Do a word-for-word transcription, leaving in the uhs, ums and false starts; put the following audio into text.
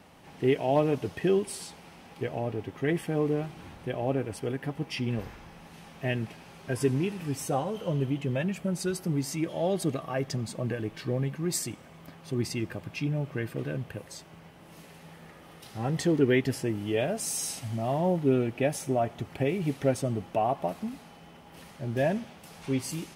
They ordered the Pils, they ordered a Greyfelder, they ordered as well a Cappuccino. And as an immediate result on the video management system, we see also the items on the electronic receipt. So we see the Cappuccino, Greyfelder and Pils. Until the waiter says yes, now the guests like to pay. He presses on the bar button and then we see